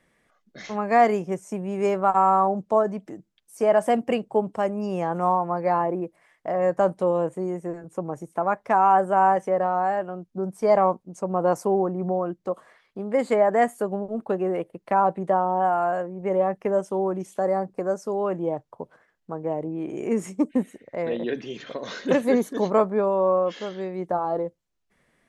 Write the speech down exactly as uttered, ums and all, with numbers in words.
Magari che si viveva un po' di più, si era sempre in compagnia, no? Magari, eh, tanto si, si- insomma si stava a casa, si era, eh, non, non si era insomma da soli molto. Invece adesso comunque che, che capita vivere anche da soli, stare anche da soli, ecco, magari sì, sì, eh, Meglio di no. preferisco proprio, proprio evitare.